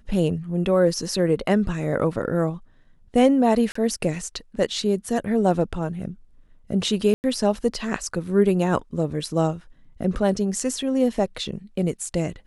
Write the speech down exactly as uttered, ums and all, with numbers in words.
pain when Doris asserted empire over Earl. Then Mattie first guessed that she had set her love upon him, and she gave herself the task of rooting out lover's love and planting sisterly affection in its stead.